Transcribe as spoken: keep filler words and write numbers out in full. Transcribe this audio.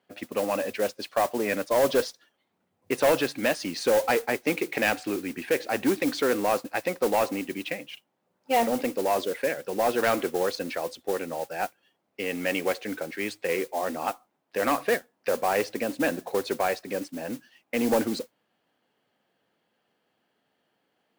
people don't want to address this properly, and it's all just it's all just messy. So I, I think it can absolutely be fixed. I do think certain laws, I think the laws need to be changed. Yeah. I don't think the laws are fair. The laws around divorce and child support and all that in many Western countries, they are not, they're not fair. They're biased against men. The courts are biased against men. Anyone who's